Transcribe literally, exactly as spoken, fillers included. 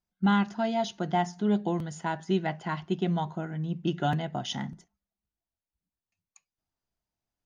مردهایش با دستور قرمه سبزی و تهدیگ ماکارونی بیگانه باشند.